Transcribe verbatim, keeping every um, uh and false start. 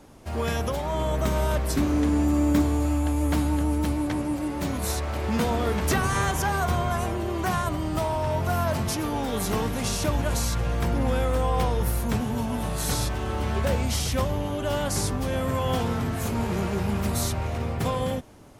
With all the tools, more dazzling than all the jewels. Oh, they showed us we're all fools. They showed us we're all fools. Oh.